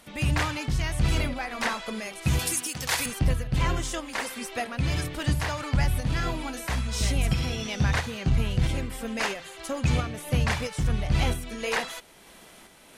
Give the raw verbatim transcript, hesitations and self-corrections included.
Beating on their chest, get it right on Malcolm X. Just keep the peace, cause if cowards show me disrespect, my niggas put us so to rest, and I don't wanna see you champagne in my campaign. Kim for mayor, told you I'm the same bitch from the escalator.